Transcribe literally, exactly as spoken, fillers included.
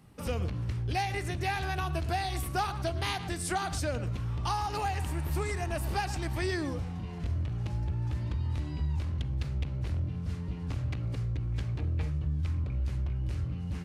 Ladies and gentlemen, on the bass, Doctor Matt Destruction, all the way from Sweden, especially for you.